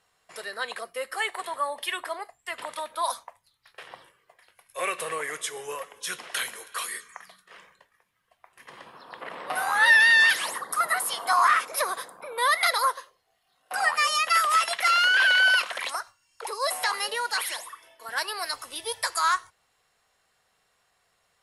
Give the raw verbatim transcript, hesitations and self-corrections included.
後で何かでかいことが起きるかもってことと、新たな予兆はじゅったいの影。うわー、この振動はちょ、なんなの。この矢の終わりかー。どうしたメリオダス、柄にもなくビビったか。